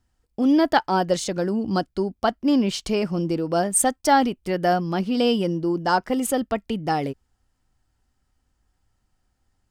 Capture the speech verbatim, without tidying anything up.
ಉನ್ನತ ಆದರ್ಶಗಳು ಮತ್ತು ಪತ್ನಿನಿಷ್ಠೆ ಹೊಂದಿರುವ ಸಚ್ಚಾರಿತ್ರ್ಯದ ಮಹಿಳೆ ಎಂದು ದಾಖಲಿಸಲ್ಪಟ್ಟಿದ್ದಾಳೆ.